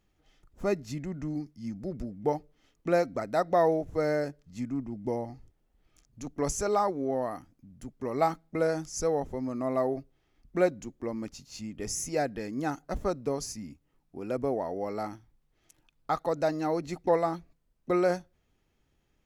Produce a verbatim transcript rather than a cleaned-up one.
ƒe dziɖuɖu yi bubu gbɔ kple gbadagbawo ƒe dziɖuɖu gbɔ. Dukplɔsela wɔa dukplɔla kple sewɔƒemenɔlawo kple dukplɔmetsitsi ɖe sia ɖe nya eƒe dɔ si wòle be wòawɔ la. Akɔdanyawo dzikpɔla kple